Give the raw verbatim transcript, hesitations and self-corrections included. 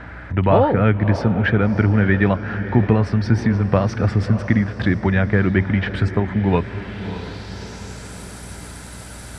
V dobách, oh. kdy jsem o šedém trhu nevěděla, koupila jsem si Season Pass k Assassin's Creed tři, po nějaké době klíč přestal fungovat.